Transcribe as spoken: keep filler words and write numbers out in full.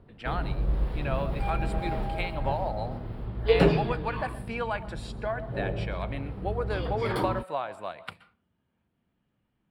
Johnny, you know, the undisputed king of all. And what, what did that feel like to start that show? I mean, what were the what were the butterflies like?